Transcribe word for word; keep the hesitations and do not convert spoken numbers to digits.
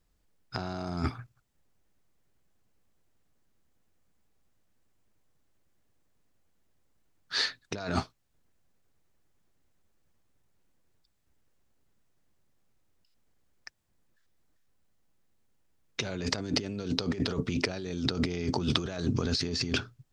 Ah, claro. Claro, le está metiendo el toque tropical, el toque cultural, por así decir.